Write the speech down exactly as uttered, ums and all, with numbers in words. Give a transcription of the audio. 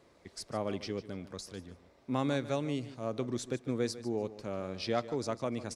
ich správali k životnému prostrediu. Máme veľmi dobrú spätnú väzbu od žiakov základných a